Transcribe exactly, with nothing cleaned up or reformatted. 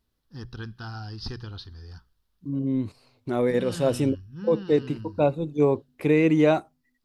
eh, treinta y siete horas y media. Mm, a ver, o sea, haciendo Mm, hipotético mm. caso, yo creería.